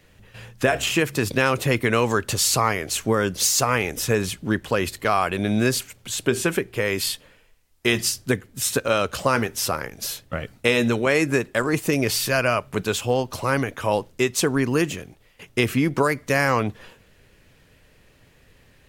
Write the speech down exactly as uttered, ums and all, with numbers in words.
That shift has now taken over to science, where science has replaced God. And in this specific case, it's the uh, climate science. Right. And the way that everything is set up with this whole climate cult, it's a religion. If you break down